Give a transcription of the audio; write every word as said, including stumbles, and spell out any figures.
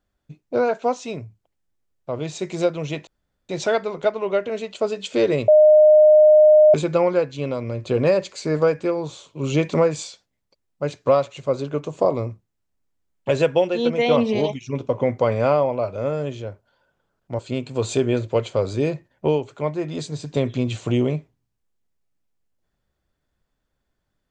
É, fala assim. Talvez se você quiser de um jeito. Tem, cada, cada lugar tem um jeito de fazer diferente. Você dá uma olhadinha na, na internet que você vai ter os, os jeitos mais, mais práticos de fazer o que eu tô falando. Mas é bom daí também ter uma Entendi. couve junto para acompanhar, uma laranja, uma finha que você mesmo pode fazer. Ô, fica uma delícia nesse tempinho de frio, hein?